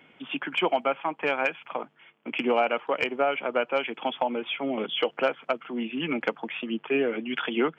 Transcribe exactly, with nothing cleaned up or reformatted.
Pisciculture en bassin terrestre. Donc il y aurait à la fois élevage, abattage et transformation euh, sur place à Plouisy, donc à proximité euh, du Trieux.